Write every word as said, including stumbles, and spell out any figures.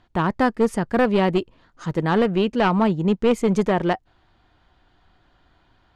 தாத்தாக்கு சக்கரை வியாதி, அதனால வீட்ல அம்மா இனிப்பே செஞ்சு தரல.